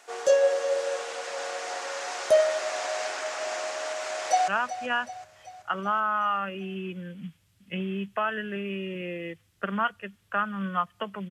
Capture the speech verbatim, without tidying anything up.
Αλλά η, οι υπάλληλοι σούπερ μάρκετ κάνουν αυτό που